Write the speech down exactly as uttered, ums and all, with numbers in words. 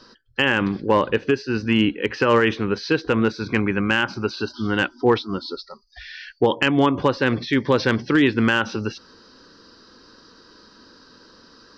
m, well, if this is the acceleration of the system, this is going to be the mass of the system, the net force in the system. Well, m one plus m two plus m three is the mass of the system.